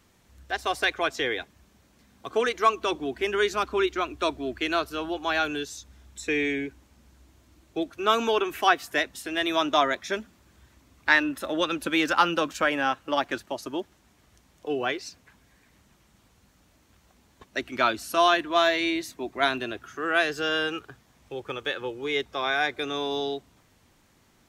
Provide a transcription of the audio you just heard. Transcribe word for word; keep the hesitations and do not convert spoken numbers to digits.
That's our set criteria. I call it drunk dog walking. The reason I call it drunk dog walking is I want my owners to walk no more than five steps in any one direction, and I want them to be as undog trainer like as possible, always. They can go sideways, walk round in a crescent, walk on a bit of a weird diagonal,